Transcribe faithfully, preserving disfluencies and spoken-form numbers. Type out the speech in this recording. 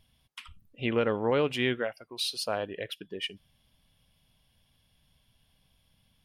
He led a Royal Geographical Society expedition.